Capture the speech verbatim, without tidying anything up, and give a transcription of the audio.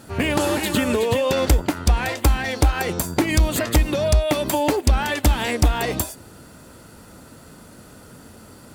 Me ilude de novo, vai, vai, vai. Me usa de novo, vai, vai, vai.